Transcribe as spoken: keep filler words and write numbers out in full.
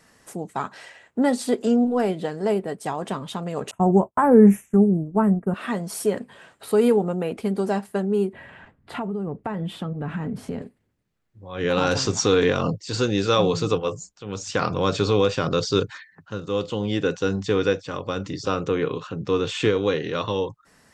复发，那是因为人类的脚掌上面有超过二十五万个汗腺，所以我们每天都在分泌差不多有半升的汗腺。哇，原来是夸张吧？这样。其实你知道我是怎嗯么这么想的吗？其实我想的是，很多中医的针灸在脚板底上都有很多的穴位，然后